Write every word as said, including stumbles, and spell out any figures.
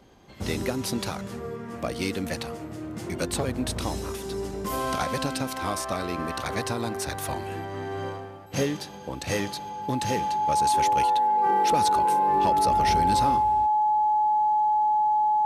Den ganzen Tag, bei jedem Wetter. Überzeugend traumhaft. drei Wettertaft Haarstyling mit drei Wetter Langzeitformel. Hält und hält und hält, was es verspricht. Schwarzkopf, Hauptsache schönes Haar.